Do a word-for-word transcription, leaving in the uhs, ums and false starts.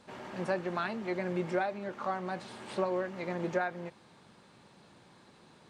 inside your mind. You're going to be driving your car much slower. You're going to be driving your